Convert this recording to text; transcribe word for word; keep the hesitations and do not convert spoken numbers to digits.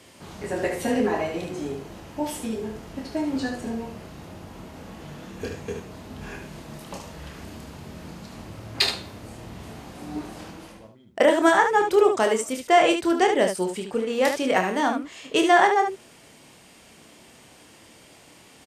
إذا بدك تسلم على ليدي بوس إيدها بتبين جاكزونه. رغم أن طرق الاستفتاء تدرس في كليات الإعلام إلا أن